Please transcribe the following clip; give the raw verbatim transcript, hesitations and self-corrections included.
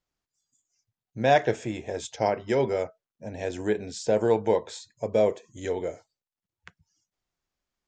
McAfee has taught yoga and has written several books about yoga.